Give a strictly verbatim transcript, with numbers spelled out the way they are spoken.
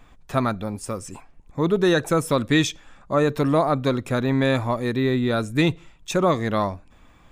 تمدن سازی. حدود صد سال پیش آیت الله عبدالکریم حائری یزدی چراغی را